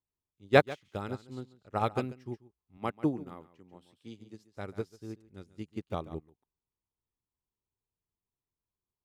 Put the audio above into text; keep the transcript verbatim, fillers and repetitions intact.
یکش guns منٛز راگن چھُ مٹو ناوٕچہِ موسیقی ہٕنٛدِس طرزس سۭتۍ نزدیٖکی تعلُق۔